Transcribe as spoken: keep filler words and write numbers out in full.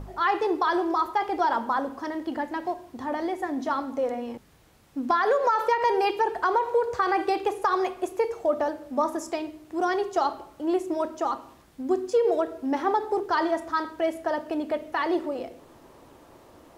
आए दिन बालू माफिया के द्वारा बालू खनन की घटना को धड़ल्ले से अंजाम दे रहे हैं। बालू माफिया का नेटवर्क अमरपुर थाना गेट के सामने स्थित होटल, बस स्टैंड, पुरानी चौक, इंग्लिश मोड़ चौक, बुच्ची मोड़, महमदपुर काली स्थान, प्रेस क्लब के निकट फैली हुई है।